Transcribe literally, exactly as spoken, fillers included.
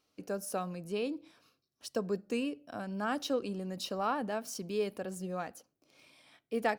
и тот самый день, чтобы ты начал или начала, да, в себе это развивать. Итак,